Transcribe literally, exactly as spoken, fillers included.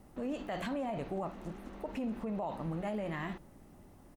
เฮ้ยแต่ถ้ามีอะไรเดี๋ยวกูแบบกูพิมพ์คุยบอกกับมึงได้เลยนะ